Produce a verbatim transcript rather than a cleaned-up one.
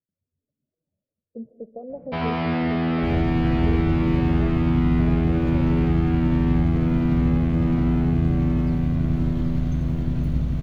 Insbesondere